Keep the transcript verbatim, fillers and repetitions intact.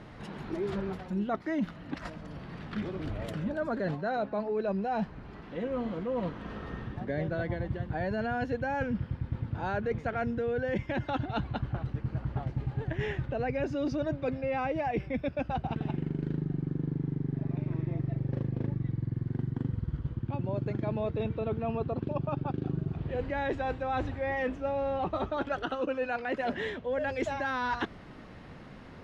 Ang laki. Yan na maganda, pang ulam na. Ayun, ano. Galing talaga na dyan. Ayan na naman si Dan. Adik sa kanduli. Talagang susunod pag niyaya eh. Kamoteng kamote yung tunog ng motor mo. Yan guys, ang tuwa si Enzo. Nakauli ng kanyang unang isda.